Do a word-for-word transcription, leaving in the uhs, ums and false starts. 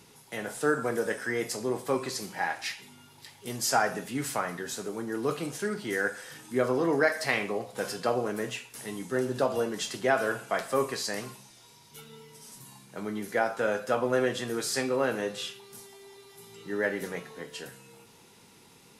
and a third window that creates a little focusing patch inside the viewfinder, so that when you're looking through here, you have a little rectangle that's a double image, and you bring the double image together by focusing, and when you've got the double image into a single image, you're ready to make a picture.